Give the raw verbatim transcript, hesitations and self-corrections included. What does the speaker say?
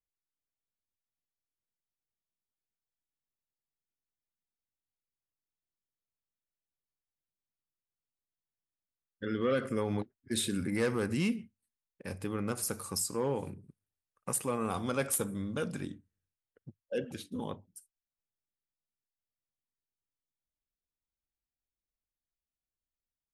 خلي بالك لو ما جبتش الإجابة دي اعتبر نفسك خسران. أصلا أنا عمال أكسب من بدري، ما عدتش نقط.